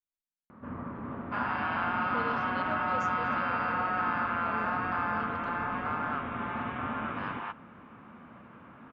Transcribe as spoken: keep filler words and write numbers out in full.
Bere generoko espezie bakarra da, hau da, monotipo.